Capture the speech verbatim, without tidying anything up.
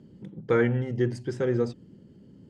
Tu as une idée de spécialisation?